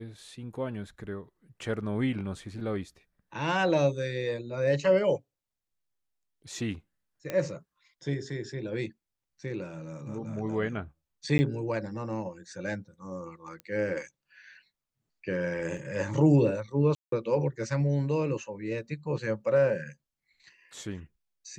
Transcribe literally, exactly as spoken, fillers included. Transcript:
es cinco años, creo. Chernobyl, no sé si la viste. Ah, la de la de H B O. Sí, Sí, esa. Sí, sí, sí, la vi. Sí, la, la, la, mu- la, muy la vi. buena. Sí, muy buena. No, no, excelente. No, de verdad que, que es ruda, es ruda sobre todo porque ese mundo de los soviéticos siempre, Sí.